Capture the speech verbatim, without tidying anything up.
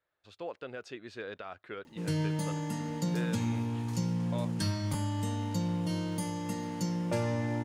så stort, den her tv-serie, der er kørt i halvfemserne. Øhm, og